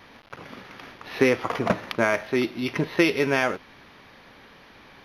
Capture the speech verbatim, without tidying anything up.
See if I can, there, so you can see it in there.